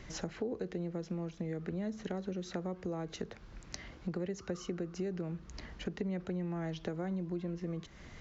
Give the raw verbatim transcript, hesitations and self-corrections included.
Софу это невозможно ее обнять, сразу же сова плачет и говорит: спасибо деду, что ты меня понимаешь, давай не будем замечать.